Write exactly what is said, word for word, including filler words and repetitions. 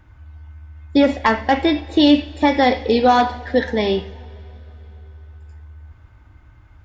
These affected teeth tend to erode quickly.